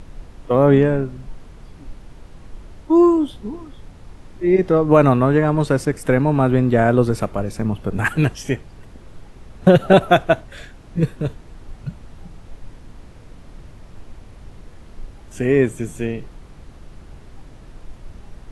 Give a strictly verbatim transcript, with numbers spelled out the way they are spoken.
Todavía. Uh, uh, sí, to- bueno, no llegamos a ese extremo, más bien ya los desaparecemos, pues nada, no es cierto. Sí, sí, sí.